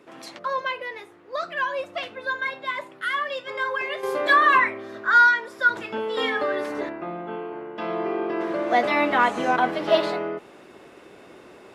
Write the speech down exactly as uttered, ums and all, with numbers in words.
Oh my goodness, look at all these papers on my desk. I don't even know where to start. Oh, I'm so confused. Whether or not you're on vacation